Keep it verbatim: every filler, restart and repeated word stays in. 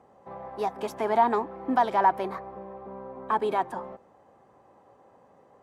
y haz que este verano valga la pena. Abirato.